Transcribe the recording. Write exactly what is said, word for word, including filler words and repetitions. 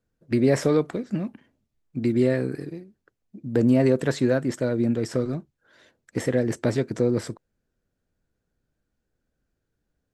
Vivía solo, pues, ¿no? Vivía, eh, venía de otra ciudad y estaba viviendo ahí solo. Ese era el espacio que todos los